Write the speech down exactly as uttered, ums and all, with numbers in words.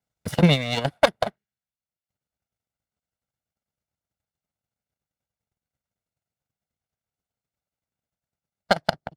Esa es mi vida.